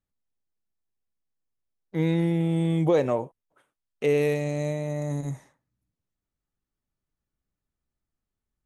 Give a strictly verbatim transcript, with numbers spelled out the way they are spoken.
Mm, bueno, eh,